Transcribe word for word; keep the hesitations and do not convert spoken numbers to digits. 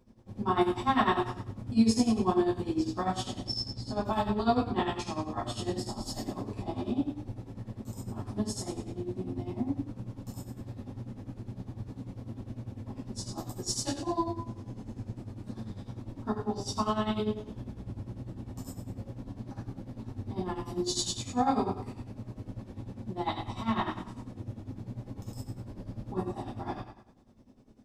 my path using one of these brushes. So if I load natural brushes, I'll say OK. I'm not going to save anything there. I can select the stipple. Purple's fine. And I can stroke that path with that brush.